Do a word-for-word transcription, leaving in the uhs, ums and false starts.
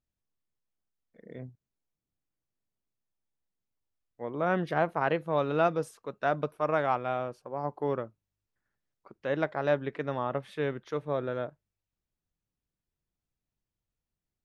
إيه؟ والله مش عارف عارفها ولا لا، بس كنت قاعد بتفرج على صباح كورة. كنت قايل لك عليها قبل كده، ما اعرفش بتشوفها ولا لا.